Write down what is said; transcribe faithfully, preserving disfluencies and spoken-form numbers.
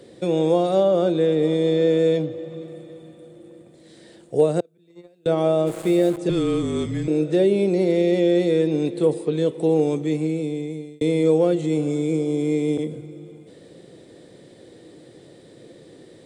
وآله وهب لي العافية من دين تخلق به وجهي